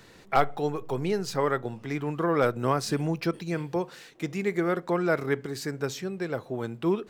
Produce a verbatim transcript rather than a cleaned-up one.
A, comienza ahora a cumplir un rol no hace mucho tiempo que tiene que ver con la representación de la juventud